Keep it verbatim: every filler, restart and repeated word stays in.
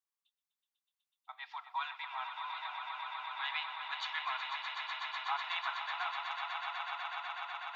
अभी फुटबॉल भी मान लो या कोई भी कुछ भी मान लो, आप नहीं बनते ना।